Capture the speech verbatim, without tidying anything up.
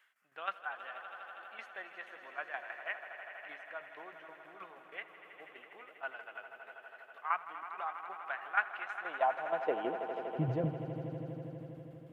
दस आ जाए तो इस तरीके से बोला जा रहा है कि इसका दो जो मूल होंगे वो बिल्कुल अलग अलग होंगे। तो आप बिल्कुल आपको पहला केस में याद होना चाहिए कि जब